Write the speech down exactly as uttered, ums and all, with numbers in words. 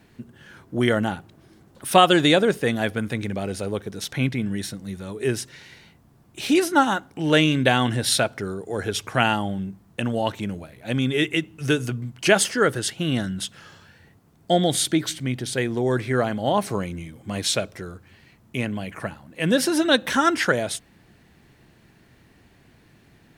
We are not. Father, the other thing I've been thinking about as I look at this painting recently, though, is he's not laying down his scepter or his crown and walking away. I mean, it, it, the, the gesture of his hands almost speaks to me to say, Lord, here I'm offering you my scepter and my crown. And this isn't a contrast.